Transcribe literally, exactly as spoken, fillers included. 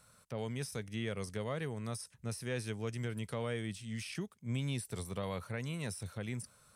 того места, где я разговариваю. У нас на связи Владимир Николаевич Ющук, министр здравоохранения Сахалинска.